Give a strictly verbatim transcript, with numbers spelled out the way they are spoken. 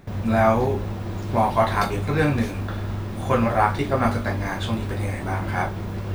แล้วหมอขอถามอีกเรื่องหนึ่งคนรักที่กำลังจะแต่งงานช่วงนี้เป็นยังไงบ้างครับ